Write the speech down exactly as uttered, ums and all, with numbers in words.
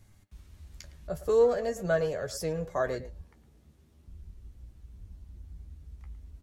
A fool and his money are soon parted.